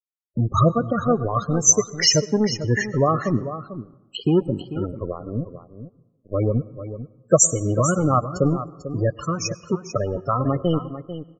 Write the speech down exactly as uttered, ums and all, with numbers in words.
भवतः वाहनस्य क्षतिं दृष्ट्वाहं खेदम् अनुभवामि। वयं तस्य निवारणार्थं यथाशक्ति प्रयतामहे।